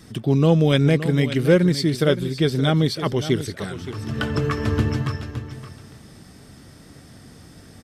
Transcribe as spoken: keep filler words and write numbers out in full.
του νόμου ενέκρινε η κυβέρνηση, οι στρατιωτικές δυνάμεις αποσύρθηκαν.